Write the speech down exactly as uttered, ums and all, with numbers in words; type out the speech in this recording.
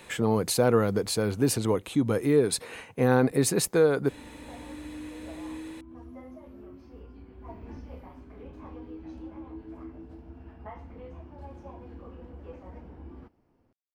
et cetera, that says this is what Cuba is. And is this the... the